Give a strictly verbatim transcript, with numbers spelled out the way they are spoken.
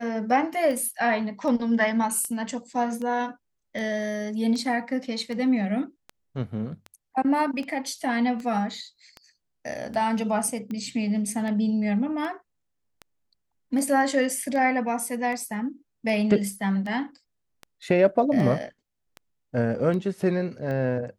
Ee, Ben de aynı konumdayım aslında. Çok fazla e, yeni şarkı keşfedemiyorum. Hı hı. Ama birkaç tane var. Ee, daha önce bahsetmiş miydim sana bilmiyorum ama mesela şöyle sırayla bahsedersem beğeni Şey, listemden. şey yapalım mı? e, Ee, önce senin e,